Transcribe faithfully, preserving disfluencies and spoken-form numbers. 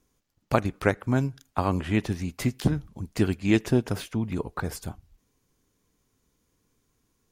Buddy Bregman arrangierte die Titel und dirigierte das Studioorchester.